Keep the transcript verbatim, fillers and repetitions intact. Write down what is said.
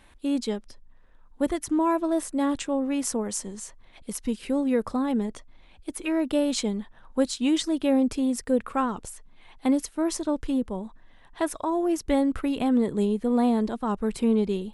Egypt, with its marvelous natural resources, its peculiar climate, its irrigation, which usually guarantees good crops, and its versatile people, has always been preeminently the land of opportunity.